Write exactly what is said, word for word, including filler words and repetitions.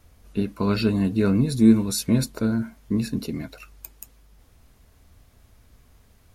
И положение дел не сдвинулось с места ни сантиметра.